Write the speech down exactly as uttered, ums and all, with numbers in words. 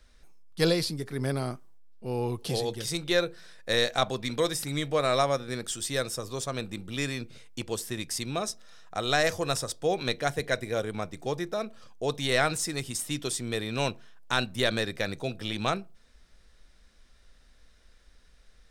Και λέει συγκεκριμένα ο Κίσιγκερ. Ο Κίσιγκερ, ε, από την πρώτη στιγμή που αναλάβατε την εξουσία, σας δώσαμε την πλήρη υποστήριξή μας. Αλλά έχω να σας πω με κάθε κατηγορηματικότητα ότι εάν συνεχιστεί το σημερινό αντιαμερικανικό κλίμα,